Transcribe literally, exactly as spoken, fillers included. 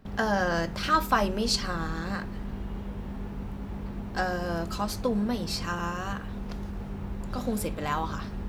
เอ่อถ้าไฟไม่ช้าเอ่อคอสตูมไม่ช้าก็คงเสร็จไปแล้วค่ะ